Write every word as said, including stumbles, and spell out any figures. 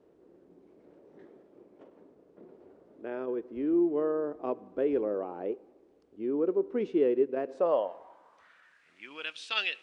Now, if you were a Baylorite, you would have appreciated that song. You would have sung it